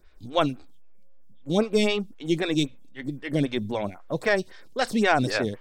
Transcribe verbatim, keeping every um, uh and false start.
one one game, and you're gonna get you're, they're gonna get blown out. Okay, let's be honest yeah. here.